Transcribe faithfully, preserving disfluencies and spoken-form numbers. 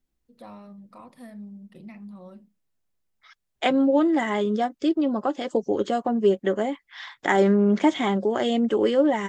cho có thêm kỹ năng thôi. Em muốn là giao tiếp nhưng mà có thể phục vụ cho công việc được ấy. Tại khách hàng của em chủ yếu là